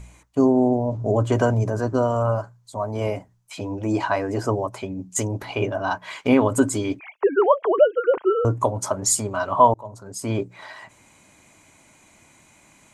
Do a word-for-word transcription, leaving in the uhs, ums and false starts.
就我觉得你的这个专业挺厉害的，就是我挺敬佩的啦。因为我自己是工程系嘛，然后工程系